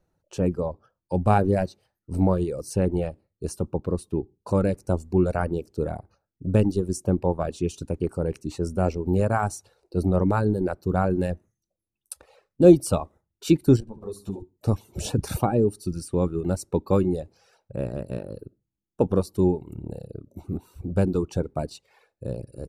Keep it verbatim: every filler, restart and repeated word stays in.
czego obawiać. W mojej ocenie jest to po prostu korekta w bullrunie, która będzie występować. Jeszcze takie korekty się zdarzą nie raz. To jest normalne, naturalne. No i co? Ci, którzy po prostu to przetrwają w cudzysłowie na spokojnie, e, po prostu e, będą czerpać e,